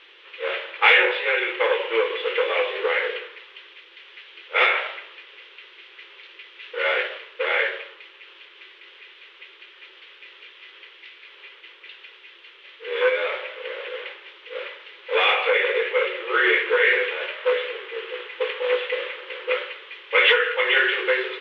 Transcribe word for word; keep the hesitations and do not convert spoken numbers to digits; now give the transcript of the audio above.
Yeah. I don't see how you fellows do it with such a lousy rider. Huh? Right, right. Yeah, yeah, yeah. Well, I'll tell you, it was really great in that freshman football stuff. But when you're, when you're two bases